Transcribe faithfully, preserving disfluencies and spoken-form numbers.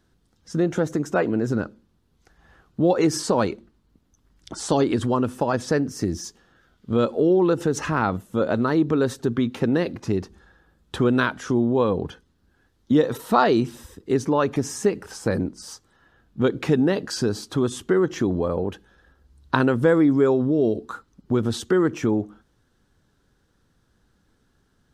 It's an interesting statement, isn't it? What is sight? Sight is one of five senses that all of us have that enable us to be connected to a natural world. Yet faith is like a sixth sense that connects us to a spiritual world and a very real walk with a spiritual